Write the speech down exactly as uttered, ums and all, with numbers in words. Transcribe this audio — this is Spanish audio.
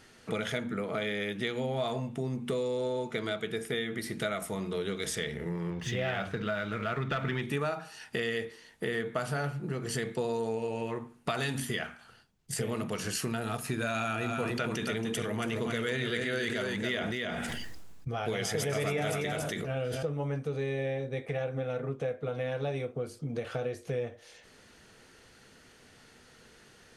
Por ejemplo, eh, llego a un punto que me apetece visitar a fondo, yo qué sé, si yeah. haces la, la ruta primitiva, eh, eh, pasas, yo qué sé, por Palencia. Dice, sí. bueno, pues es una ciudad ah, importante, importante, tiene mucho románico, románico que ver y le quiero dedicar un día. Un día. Vale, pues está debería, fantástico. Claro, esto es el momento de, de crearme la ruta, de planearla, digo, pues dejar este...